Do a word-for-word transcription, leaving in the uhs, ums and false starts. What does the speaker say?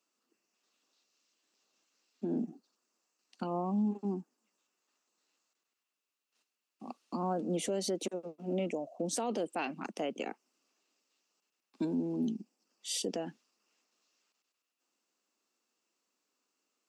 嗯，哦。哦，你说的是就那种红烧的饭哈，带点儿。嗯，是的。